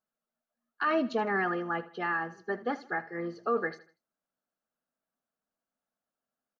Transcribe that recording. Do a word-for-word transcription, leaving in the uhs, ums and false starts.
I generally like jazz, but this record is over